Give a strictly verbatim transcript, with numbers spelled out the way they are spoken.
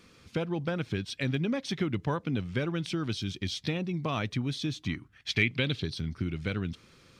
federal benefits, and the New Mexico Department of Veteran Services is standing by to assist you. State benefits include a veteran's